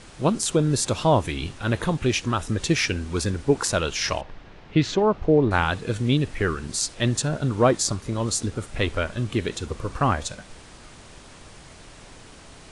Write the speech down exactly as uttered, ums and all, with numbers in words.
Once when Mister Harvey, an accomplished mathematician, was in a bookseller's shop, he saw a poor lad of mean appearance enter and write something on a slip of paper and give it to the proprietor.